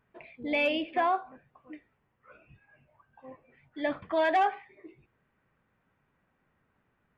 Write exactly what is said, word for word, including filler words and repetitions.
Le hizo los coros